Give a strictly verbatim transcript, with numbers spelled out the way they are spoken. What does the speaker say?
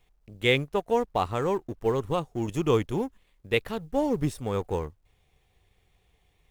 গেংটকৰ পাহাৰৰ ওপৰত হোৱা সূৰ্যোদয়টো দেখাত বৰ বিস্ময়কৰ।